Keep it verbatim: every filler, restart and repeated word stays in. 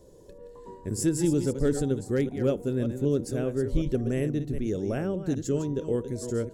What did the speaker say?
And since he was a person of great wealth and influence, however, he demanded to be allowed to join the orchestra